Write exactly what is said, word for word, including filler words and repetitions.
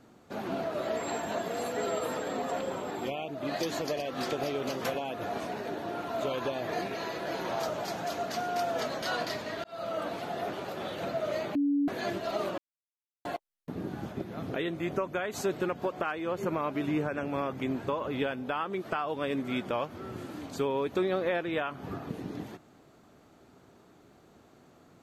Yan, dito sa Balad, dito tayo ng Balad, Jeddah. Ayan dito guys, ito na po tayo sa mga bilihan ng mga ginto. Ayan, daming tao ngayon dito. So, ito yung area.